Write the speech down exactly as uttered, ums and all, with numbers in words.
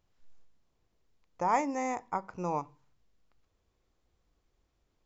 тайное окно